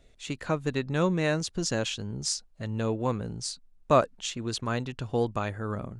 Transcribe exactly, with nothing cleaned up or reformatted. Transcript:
She coveted no man's possessions, and no woman's, but she was minded to hold by her own.